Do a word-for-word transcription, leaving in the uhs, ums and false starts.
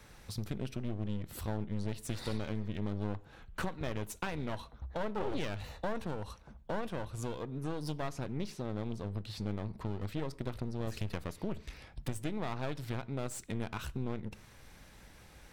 aus dem Fitnessstudio, wo die Frauen Ü sechzig dann irgendwie immer so, kommt Mädels, einen noch und oh, hier und hoch und hoch. So, so, so war es halt nicht, sondern wir haben uns auch wirklich eine Choreografie ausgedacht und sowas. Klingt ja fast gut. Das Ding war halt, wir hatten das in der achten, neunten